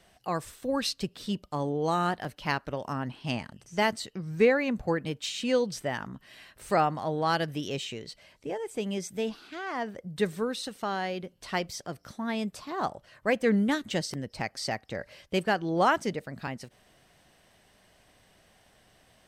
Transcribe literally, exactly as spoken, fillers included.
are forced to keep a lot of capital on hand. That's very important. It shields them from a lot of the issues. The other thing is they have diversified types of clientele, right? They're not just in the tech sector. They've got lots of different kinds of